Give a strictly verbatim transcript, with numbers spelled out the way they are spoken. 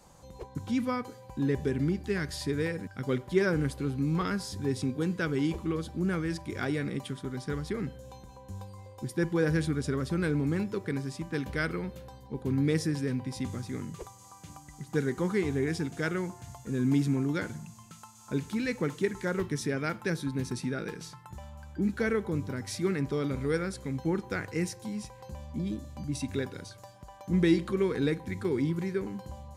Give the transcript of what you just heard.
GiveUp le permite acceder a cualquiera de nuestros más de cincuenta vehículos una vez que hayan hecho su reservación. Usted puede hacer su reservación al momento que necesite el carro o con meses de anticipación. Usted recoge y regresa el carro en el mismo lugar. Alquile cualquier carro que se adapte a sus necesidades. Un carro con tracción en todas las ruedas comporta esquís y bicicletas. Un vehículo eléctrico o híbrido